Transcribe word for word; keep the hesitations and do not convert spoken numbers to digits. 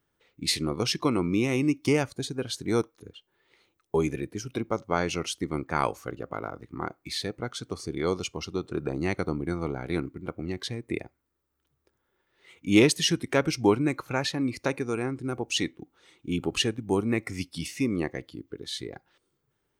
Η συνοδός οικονομία είναι και αυτές οι δραστηριότητες. Ο ιδρυτής του TripAdvisor, Steven Kaufer, για παράδειγμα, εισέπραξε το θηριώδες ποσό των τριάντα εννέα εκατομμυρίων δολαρίων πριν από μια εξαετία. Η αίσθηση ότι κάποιος μπορεί να εκφράσει ανοιχτά και δωρεάν την άποψή του, η υποψία ότι μπορεί να εκδικηθεί μια κακή υπηρεσία,